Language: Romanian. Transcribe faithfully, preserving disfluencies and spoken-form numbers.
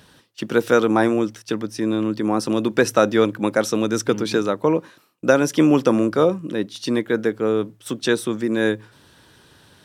și prefer mai mult, cel puțin în ultimul an, să mă duc pe stadion, măcar să mă descătușez mm-hmm. acolo, dar în schimb multă muncă, deci cine crede că succesul vine